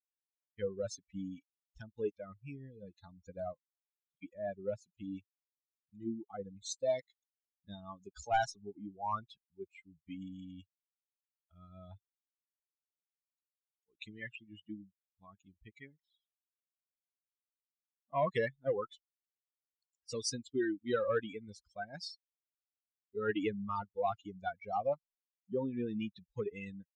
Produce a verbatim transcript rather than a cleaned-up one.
your recipe template down here that I commented out. We add recipe, new item stack. Now the class of what we want, which would be, uh, can we actually just do logging pickaxe? Oh, okay, that works. So since we're we are already in this class, we're already in mod blockium dot java. You only really need to put in